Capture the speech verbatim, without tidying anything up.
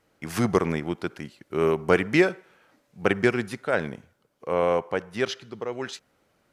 и выборной вот этой борьбе, борьбе радикальной, поддержки добровольческих